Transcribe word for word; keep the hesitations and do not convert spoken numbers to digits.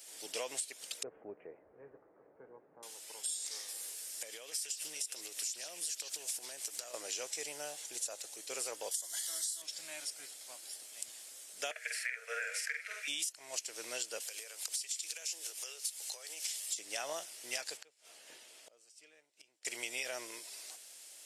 Подробности по такъв случай. Не за какъв период става въпрос? Периода също не искам да уточнявам, защото в момента даваме жокери на лицата, които разработваме. Тоест още не е разкрито това престъпление? Да, предстои да бъде разкрито и искам още веднъж да апелирам към всички граждани да бъдат спокойни, че няма някакъв засилен инкриминиран